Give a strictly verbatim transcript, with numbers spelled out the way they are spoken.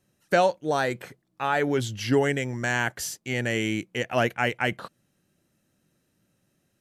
felt like I was joining Max in a like I I